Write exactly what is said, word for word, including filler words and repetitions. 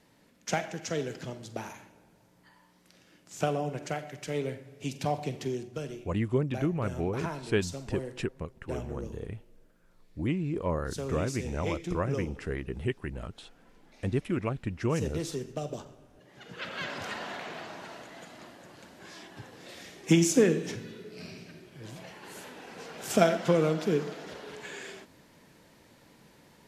Tractor trailer comes by. Fellow on the tractor trailer, he's talking to his buddy. What are you going to do, my boy? Said Tip Chipmunk to him one day. We are so driving said, now hey, a thriving trade in hickory nuts, and if you would like to join said, us... This is Bubba. He said, fact what I'm saying.